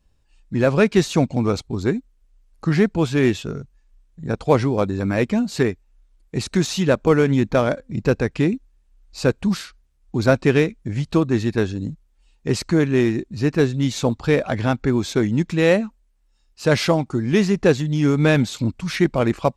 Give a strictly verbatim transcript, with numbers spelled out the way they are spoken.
Mais la vraie question qu'on doit se poser, que j'ai posée ce, il y a trois jours à des Américains, c'est est-ce que si la Pologne est, a, est attaquée, ça touche aux intérêts vitaux des États-Unis? Est-ce que les États-Unis sont prêts à grimper au seuil nucléaire, sachant que les États-Unis eux-mêmes sont touchés par les frappes